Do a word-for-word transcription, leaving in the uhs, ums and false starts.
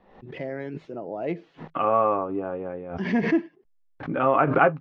parents and a wife. Oh yeah, yeah, yeah. No, I've I've